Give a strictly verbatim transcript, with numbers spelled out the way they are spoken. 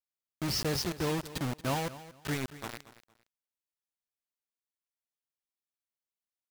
He says it goes to no dream.